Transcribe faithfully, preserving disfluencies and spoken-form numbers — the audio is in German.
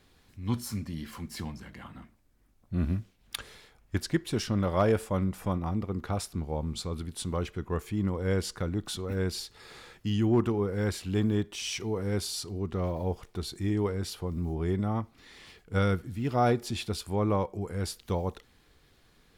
nutzen die Funktion sehr gerne. Mhm. Jetzt gibt es ja schon eine Reihe von, von anderen Custom-ROMs, also wie zum Beispiel Graphene O S, Calyx O S, Iode O S, Lineage O S oder auch das E O S von Murena. Äh, wie reiht sich das Woller O S dort